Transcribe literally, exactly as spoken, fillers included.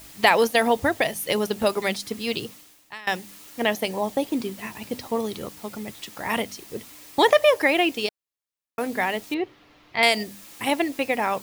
that was their whole purpose. It was a pilgrimage to beauty. Um, and I was saying, well, if they can do that, I could totally do a pilgrimage to gratitude. Wouldn't that be a great idea? In gratitude? And I haven't figured out